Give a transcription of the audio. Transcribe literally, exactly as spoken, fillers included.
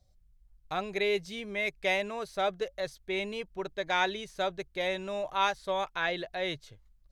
अंग्रेजीमे कैनो शब्द स्पेनी पुर्तगाली शब्द कैनोआ सँ आयल अछि।